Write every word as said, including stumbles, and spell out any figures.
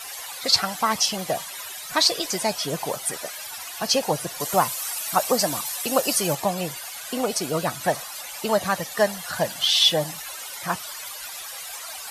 是常发青的，它是一直在结果子的，而结果子不断。啊，为什么？因为一直有供应，因为一直有养分，因为它的根很深，它